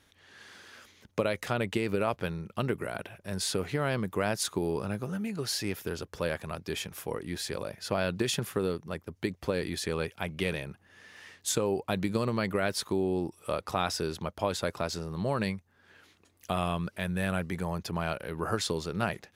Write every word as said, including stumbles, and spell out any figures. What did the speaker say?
But I kind of gave it up in undergrad. And so here I am at grad school, and I go, let me go see if there's a play I can audition for at U C L A. So I auditioned for the like the big play at U C L A. I get in. So I'd be going to my grad school uh, classes, my poli-sci classes in the morning, um, and then I'd be going to my uh, rehearsals at night.